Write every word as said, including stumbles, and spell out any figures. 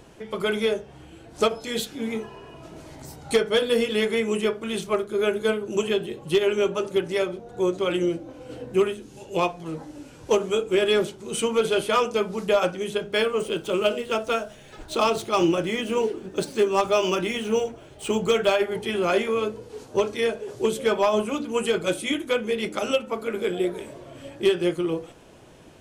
पकड़ के तफ्तीश के पहले ही ले गई मुझे पुलिस पकड़ कर मुझे जेल में बंद कर दिया कोतवाली में जोड़ी वहाँ पर। और मेरे सुबह से शाम तक बुढ़े आदमी से पैरों से चलना नहीं जाता, सांस का मरीज़ हूँ, अस्थमा का मरीज़ हूँ, शुगर डायबिटीज़ हाई होती है, उसके बावजूद मुझे घसीट कर मेरी कॉलर पकड़ कर ले गए। ये देख लो।